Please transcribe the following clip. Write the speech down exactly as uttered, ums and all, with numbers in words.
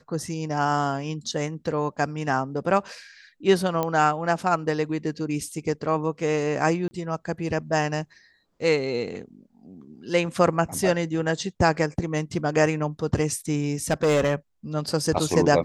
qualcosina in centro camminando, però io sono una, una fan delle guide turistiche, trovo che aiutino a capire bene eh, le informazioni di una città che altrimenti magari non potresti sapere. Non so se tu sei d'accordo.